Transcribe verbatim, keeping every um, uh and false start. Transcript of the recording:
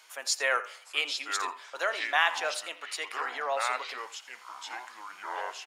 offense there in Houston. Are there any matchups in particular you're also looking for? Matchups in particular you're also